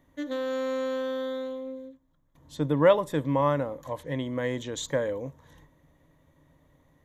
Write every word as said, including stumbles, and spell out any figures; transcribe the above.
So the relative minor of any major scale